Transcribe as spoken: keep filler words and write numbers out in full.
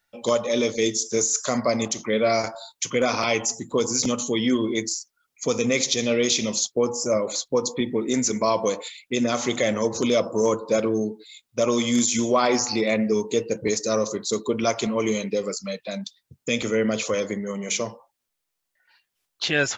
God elevates this company to greater to greater heights, because this is not for you. It's for the next generation of sports uh, of sports people in Zimbabwe, in Africa, and hopefully abroad that will that will use you wisely and they'll get the best out of it. So good luck in all your endeavors, mate. And thank you very much for having me on your show. Cheers.